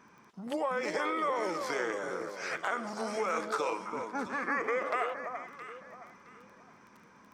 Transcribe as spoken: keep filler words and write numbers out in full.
Why, hello there, and welcome.